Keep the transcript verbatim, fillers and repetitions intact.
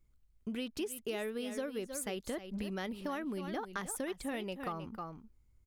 British এয়াৰৱেইজৰ ৱেবছাইটত বিমান সেৱাৰ মূল্য আচৰিত ধৰণে কম।